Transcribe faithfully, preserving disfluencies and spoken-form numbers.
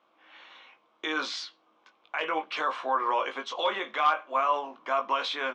is, I don't care for it at all. If it's all you got, well, God bless you.